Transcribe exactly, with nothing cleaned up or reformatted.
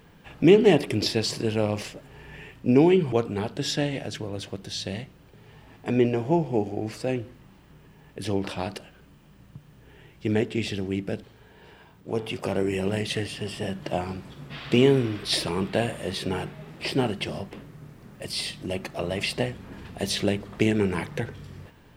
Mainly it consisted of knowing what not to say as well as what to say. I mean, the ho-ho-ho thing is old hat. You might use it a wee bit. What you've got to realise is, is that um, being Santa is not, it's not a job. It's like a lifestyle. It's like being an actor.